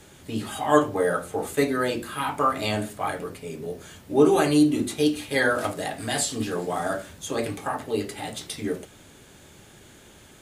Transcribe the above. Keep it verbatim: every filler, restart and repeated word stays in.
the hardware for figure eight copper and fiber cable? What do I need to take care of that messenger wire so I can properly attach it to your